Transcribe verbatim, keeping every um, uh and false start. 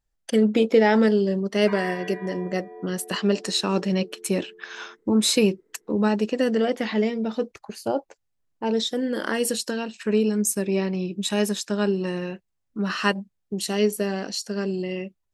كانت بيئة العمل متعبة جدا بجد، ما استحملتش اقعد هناك كتير ومشيت. وبعد كده دلوقتي حاليا باخد كورسات علشان عايزة اشتغل فريلانسر، يعني مش عايزة اشتغل آه، مع حد، مش عايزة اشتغل